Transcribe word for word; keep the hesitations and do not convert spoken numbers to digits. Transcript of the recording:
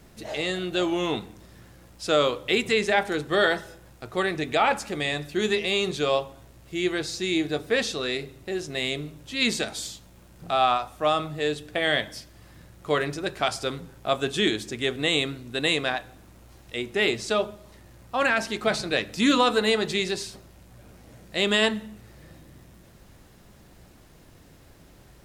in the womb. So eight days after his birth, according to God's command, through the angel, he received officially his name Jesus uh, from his parents, according to the custom of the Jews, to give name the name at eight days. So I want to ask you a question today. Do you love the name of Jesus? Amen?